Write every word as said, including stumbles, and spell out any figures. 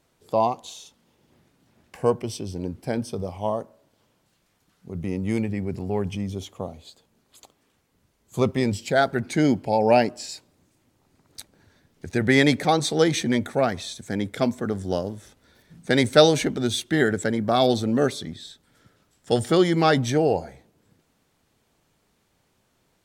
thoughts, purposes, and intents of the heart would be in unity with the Lord Jesus Christ. Philippians chapter two, Paul writes, if there be any consolation in Christ, if any comfort of love, if any fellowship of the Spirit, if any bowels and mercies, fulfill you my joy,